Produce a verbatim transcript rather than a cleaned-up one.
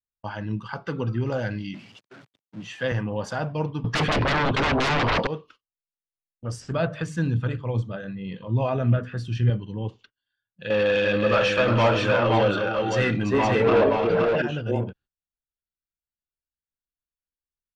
يعني حتى جوارديولا يعني مش فاهم، هو ساعات برضه بتفهم ان هو بيعمل غلطات، بس بقى تحس ان الفريق خلاص بقى يعني الله اعلم بقى، تحسه شبع بطولات. آه ما بقاش فاهم بعض زي الاول، او زي من بعض، حاجه غريبه.